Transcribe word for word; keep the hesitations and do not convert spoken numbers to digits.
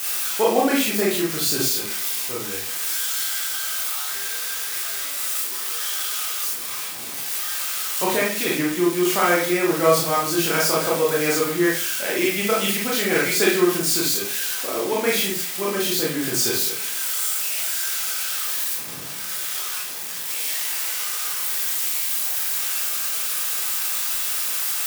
What, what makes you think you're persistent, Brother Dave? Okay, good. You, you'll, you'll try again regardless of opposition. I saw a couple of hands over here. Uh, if, you, if you put your hand up, you said you were consistent. Uh, what makes you What makes you say you're consistent?